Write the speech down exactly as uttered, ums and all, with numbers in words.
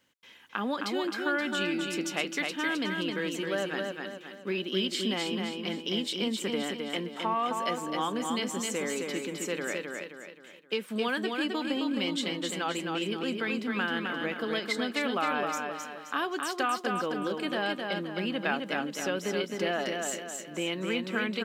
I want to I want encourage to you to take your time in Hebrews eleven. Read each name and each incident and pause as long as necessary to consider it. If one of the people being mentioned does not immediately bring to mind a recollection of their lives, I would stop and go look it up and read about them so that it does. Then return to